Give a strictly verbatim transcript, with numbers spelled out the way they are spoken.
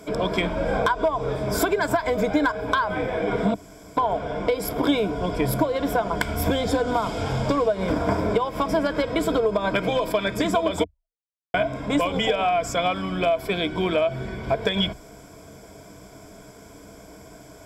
OK. Ah bon, ceux qui n'ont pas invité na âme, bon, esprit. OK. Ce qu'on y a ça spirituellement, tout le bagage. Il y a forcé ça te biso de l'obara. Mais pour fanatisme hein? Bambi à Sarah Lula Ferrego là, atteint